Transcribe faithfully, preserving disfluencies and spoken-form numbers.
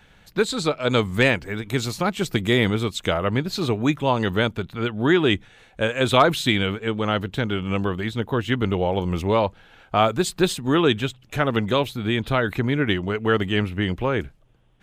This is a, an event, because it's not just a game, is it, Scott? I mean, this is a week-long event that, that really, as I've seen it when I've attended a number of these, and of course you've been to all of them as well, uh, this this really just kind of engulfs the entire community where the game's being played.